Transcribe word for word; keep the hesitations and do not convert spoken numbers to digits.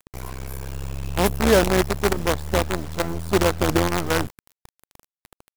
Hopefully I make it to the bus stop in time so that I don't arrive